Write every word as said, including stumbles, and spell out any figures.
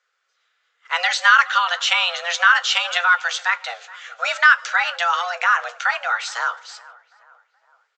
And there's not a call to change, and there's not a change of our perspective. We've not prayed to a holy God, we've prayed to ourselves.